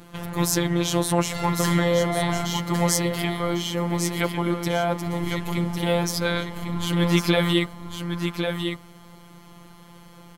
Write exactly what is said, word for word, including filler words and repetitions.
Quand ces mes chansons, je suis content, mais tout le monde s'écrit, j'ai envie d'écrire pour le théâtre, donc j'écris une pièce, je me dis que la vie, je me dis que la vie